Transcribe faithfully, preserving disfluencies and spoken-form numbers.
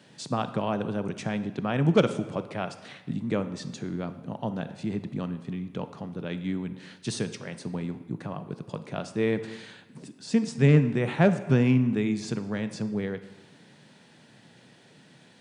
smart guy that was able to change your domain. And we've got a full podcast that you can go and listen to um, on that. If you head to beyond infinity dot com dot a u and just search ransomware, you'll, you'll come up with a podcast there. Since then, there have been these sort of ransomware